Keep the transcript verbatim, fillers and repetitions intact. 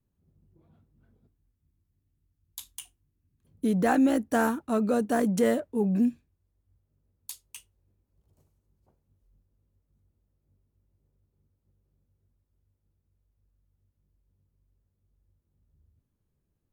Ìdámẹ́ta ọgọ́ta jẹ́ ogún.